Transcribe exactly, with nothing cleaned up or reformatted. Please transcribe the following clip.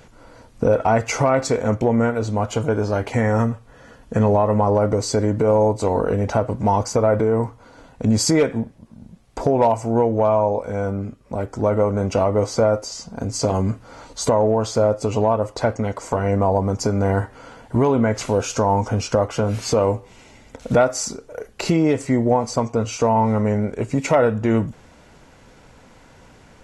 that I try to implement as much of it as I can in a lot of my LEGO City builds or any type of mocks that I do. And you see it pulled off real well in like LEGO Ninjago sets and some Star Wars sets. There's a lot of Technic frame elements in there. It really makes for a strong construction. So that's key if you want something strong. I mean, if you try to do